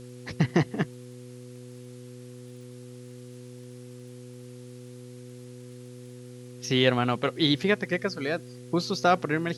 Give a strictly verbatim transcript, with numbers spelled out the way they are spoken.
Sí, hermano, pero y fíjate qué casualidad, justo estaba por irme al